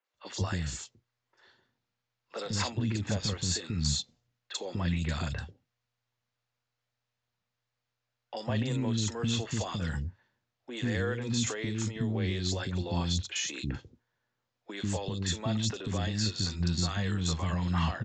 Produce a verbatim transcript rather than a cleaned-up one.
of life. Let us humbly confess our sins to Almighty God. Almighty and most merciful Father, we have erred and strayed from your ways like lost sheep. We have followed too much the devices and desires of our own heart.